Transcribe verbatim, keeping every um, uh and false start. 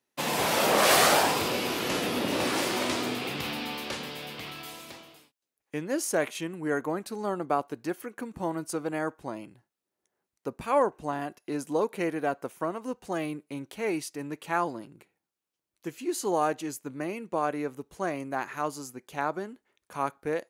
In this section, we are going to learn about the different components of an airplane. The power plant is located at the front of the plane encased in the cowling. The fuselage is the main body of the plane that houses the cabin, cockpit,